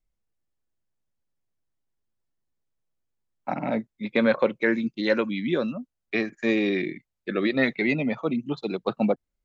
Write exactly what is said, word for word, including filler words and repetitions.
Ah, y qué mejor que alguien que ya lo vivió, ¿no? Ese, que lo viene, que viene mejor incluso le puedes compartir.